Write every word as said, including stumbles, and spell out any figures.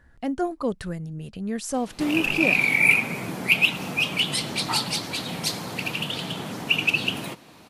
And don't go to any meeting yourself, do you hear?